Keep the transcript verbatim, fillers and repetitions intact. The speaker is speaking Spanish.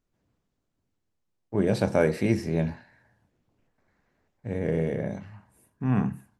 Uy, esa está difícil. Eh, hmm.